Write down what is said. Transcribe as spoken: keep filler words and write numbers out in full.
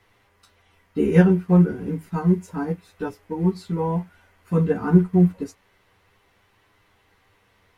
Der ehrenvolle Empfang zeigt, dass Boleslaw von der Ankunft des